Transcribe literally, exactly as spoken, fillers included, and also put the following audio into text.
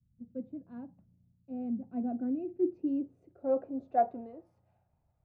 to switch it up. And I got Garnier Fructis Curl Construct Mousse.